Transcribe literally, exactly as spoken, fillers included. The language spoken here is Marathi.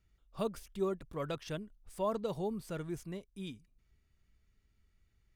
Hug Stuart production for the home सर्व्हिसने e.